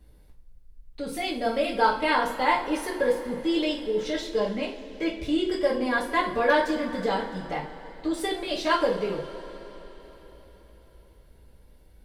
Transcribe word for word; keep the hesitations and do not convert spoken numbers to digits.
तुसें नमें गाह्कै आस्तै इस प्रस्तुति लेई कोशश करने ते ठीक करने आस्तै बड़ा चिर इंतजार कीता ऐ। तुस एह् म्हेशा करदे ओ।